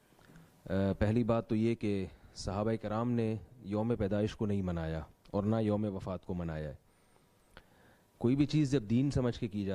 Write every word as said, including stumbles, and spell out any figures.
पहली बात तो ये कि सहाबा कराम ने यौम पैदाइश को नहीं मनाया और ना यौम वफ़ात को मनाया है। कोई भी चीज़ जब दीन समझ के की